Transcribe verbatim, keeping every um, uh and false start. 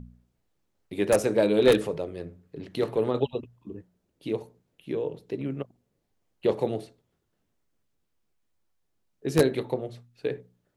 Y que está cerca de lo del Elfo también. El kiosco, no me acuerdo el nombre. Kios, kios, tenía un nombre. Kioscomus. Ese era el Kioscomus, sí.